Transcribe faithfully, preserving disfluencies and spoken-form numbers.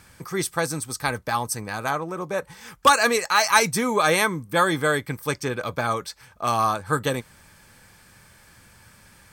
increased presence was kind of balancing that out a little bit. But I mean, I, I do, I am very, very conflicted about uh, her getting